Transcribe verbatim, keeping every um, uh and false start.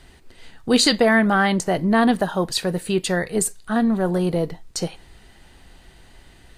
We should bear in mind that none of the hopes for the future is unrelated to Him.